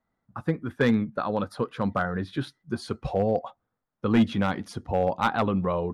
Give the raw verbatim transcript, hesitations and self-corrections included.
I think the thing that I want to touch on, Baron, is just the support, the Leeds United support at Ellen Road.